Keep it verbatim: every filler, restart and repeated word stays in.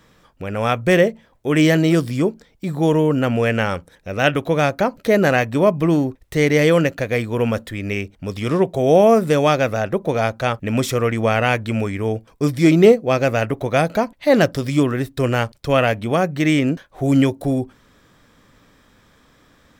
Mwena wa mbere ũrĩa nĩ ũthiũ, igũrũ na mwena. Gathandũkũ gaka kena rangi wa blue ta ĩrĩa yonekaga igũrũ matu-inĩ. Mũthiũrũrũko wothe wa gathandũkũ gaka nĩ mũcorori wa rangi mũirũ. Ũthiũ-inĩ wa gathandũkũ gaka hena tũthiũrũrĩ tũna twa rangi wa green hunyũku.